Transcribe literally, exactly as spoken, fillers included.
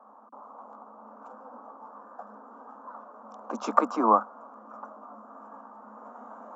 ты чикатило